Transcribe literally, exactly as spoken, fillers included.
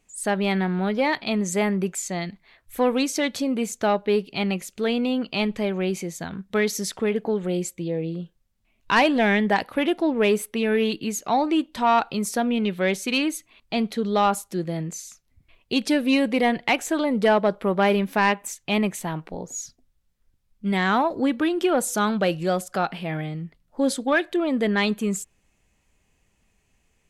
Saviana Moya and Zen Dixon, for researching this topic and explaining anti-racism versus critical race theory. I learned that critical race theory is only taught in some universities and to law students. Each of you did an excellent job at providing facts and examples. Now, we bring you a song by Gil Scott-Heron, whose work during the nineteen